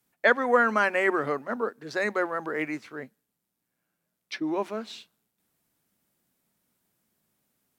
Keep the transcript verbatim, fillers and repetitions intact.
Everywhere in my neighborhood. Remember, does anybody remember eighty-three? Two of us.